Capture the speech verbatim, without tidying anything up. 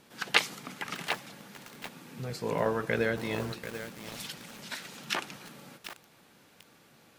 Nice little artwork right there at the end. Right there at the end.